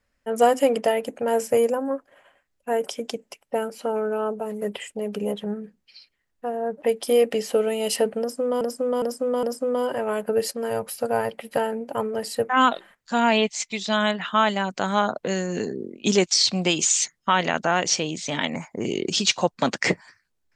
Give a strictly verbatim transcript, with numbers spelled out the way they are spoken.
Ya zaten gider gitmez değil ama belki gittikten sonra ben de düşünebilirim. Ee, peki bir sorun yaşadınız mı? Mı? Mı? Mı? Ev arkadaşınla yoksa gayet güzel anlaşıp. Ya gayet güzel, hala daha e, iletişimdeyiz. Hala daha şeyiz yani, e, hiç kopmadık.